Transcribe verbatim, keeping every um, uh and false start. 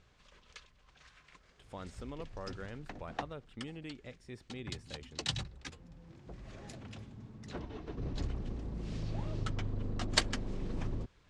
To find similar programs by other community access media stations.